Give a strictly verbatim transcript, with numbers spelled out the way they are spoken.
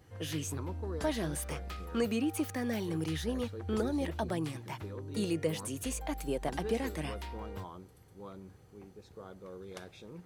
Жизнь. Пожалуйста, наберите в тональном режиме номер абонента или дождитесь ответа оператора.